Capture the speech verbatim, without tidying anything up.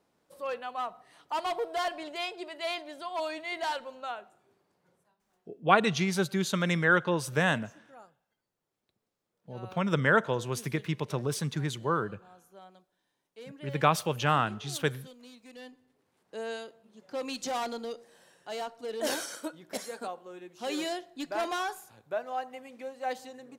oynamam. Ama bunlar bildiğin gibi değil, bizi oynuyorlar bunlar. Why did Jesus do so many miracles then? Well, the point of the miracles was to get people to listen to his word. Read the Gospel of John. Jesus said, yıkamayacağını ayaklarını. Yıkayacak abla öyle bir şey. Hayır, yıkamaz. Ben, ben o annemin gözyaşlarının bir